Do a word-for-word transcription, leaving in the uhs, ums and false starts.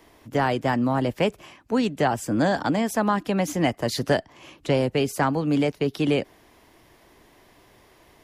İddia eden muhalefet bu iddiasını Anayasa Mahkemesi'ne taşıdı. C H P İstanbul Milletvekili